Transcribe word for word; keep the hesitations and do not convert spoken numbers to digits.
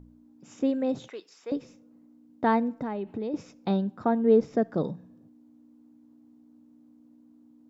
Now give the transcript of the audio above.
Simei Street six, Tan Tye Place and Conway Circle.